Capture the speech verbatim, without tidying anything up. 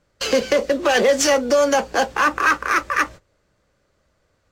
Parece a dona.